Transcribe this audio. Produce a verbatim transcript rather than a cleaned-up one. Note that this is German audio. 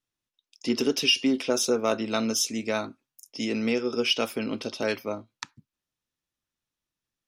Die dritte Spielklasse war die Landesliga, die in mehrere Staffeln unterteilt war.